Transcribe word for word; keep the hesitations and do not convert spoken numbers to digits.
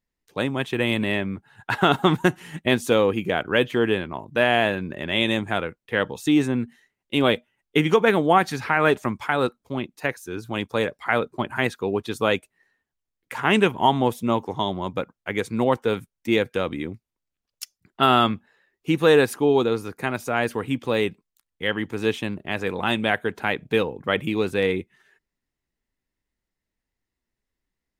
play much at A and M. Um, and so he got redshirted and all that. And, and A and M had a terrible season. Anyway, if you go back and watch his highlight from Pilot Point, Texas, when he played at Pilot Point High School, which is like kind of almost in Oklahoma, but I guess north of D F W. Um, he played at a school that was the kind of size where he played every position as a linebacker type build, right? He was a